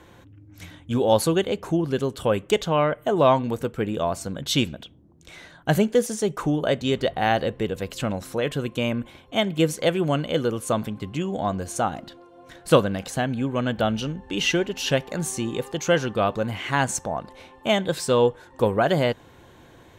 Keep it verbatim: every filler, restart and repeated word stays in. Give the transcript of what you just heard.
You also get a cool little toy guitar along with a pretty awesome achievement. I think this is a cool idea to add a bit of external flair to the game and gives everyone a little something to do on the side. So the next time you run a dungeon, be sure to check and see if the treasure goblin has spawned, and if so, go right ahead